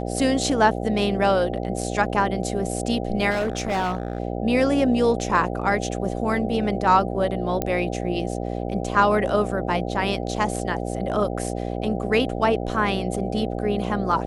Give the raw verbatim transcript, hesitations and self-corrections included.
Soon she left the main road and struck out into a steep, narrow trail, merely a mule track arched with hornbeam and dogwood and mulberry trees, and towered over by giant chestnuts and oaks and great white pines and deep green hemlocks